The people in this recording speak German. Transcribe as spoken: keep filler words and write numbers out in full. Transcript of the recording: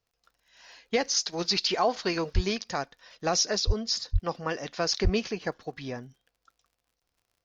Jetzt, wo sich die Aufregung gelegt hat, lass es uns noch mal etwas gemächlicher probieren.